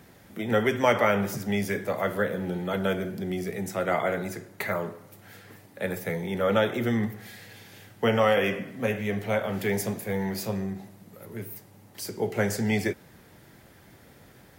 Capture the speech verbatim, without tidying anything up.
You know, with my band, this is music that I've written and I know the, the music inside out. I don't need to count anything, you know. And I even when I maybe am play, I'm doing something with some with or playing some music.